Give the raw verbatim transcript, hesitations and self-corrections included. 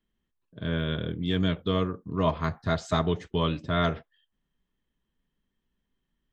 یه مقدار راحت تر، سبک بالتر